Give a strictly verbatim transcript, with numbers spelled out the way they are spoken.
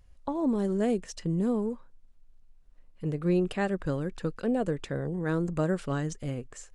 all my legs to know." And the green caterpillar took another turn round the butterfly's eggs.